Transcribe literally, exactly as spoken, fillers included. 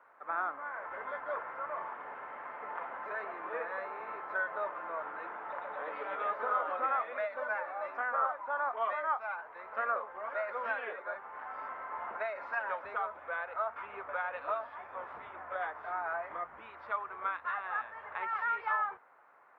behind him. Let's go. Come on. Tell you, man, you ain't turned up enough, nigga. Turn up, turn up, turn up. Back side, nigga. Turn up, turn up, turn up. Turn up. Back side, nigga. Back side, nigga. Don't talk about it, be about it. She gon' see about you. My bitch holding my eye. Ain't shit on me.